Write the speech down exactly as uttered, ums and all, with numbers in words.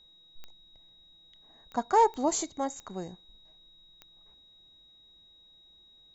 какая площадь москвы